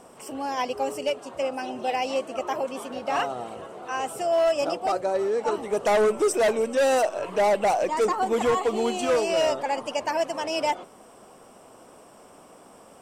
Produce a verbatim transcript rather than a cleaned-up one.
Semua ahli konsulat kita memang beraya tiga tahun di sini dah. Ha. Uh, so yang ni pun gaya kalau tiga tahun tu selalunya dah nak dah ke penghujung-penghujung. Ya, kalau ada tiga tahun tu maknanya dah